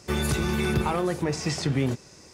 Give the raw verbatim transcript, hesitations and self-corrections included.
I don't like my sister being